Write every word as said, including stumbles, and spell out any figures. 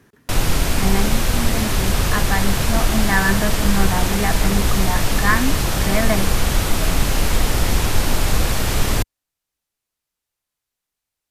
En el siguiente apareció en la banda sonora de la película Guns Relay.